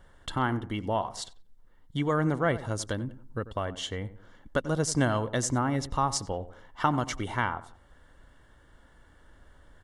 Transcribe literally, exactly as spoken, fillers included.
time to be lost." "You are in the right, husband," replied she, "but let us know, as nigh as possible, how much we have."